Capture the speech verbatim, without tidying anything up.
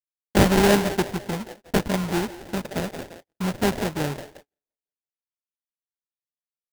un ruelle du Petit Pont, soixante-deux, cent sept, Montreuil-sur-Blaise.